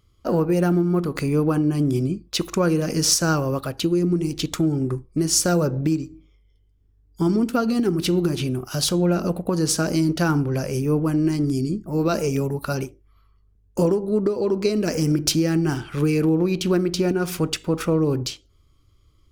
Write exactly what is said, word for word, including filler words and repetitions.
Obeera mu mmotoka ey'obwannannyini kikutwalira essaawa wakati w'emu n'ekitundu n'essaawa bbiri. Omuntu agenda mu kibuga kino asobola okukozesa entambula ey'obwannannyini oba ey'olukale. Oluguudo olugenda e Mityana lwe lwo oluyitibwa Mityana Fort Portal Road.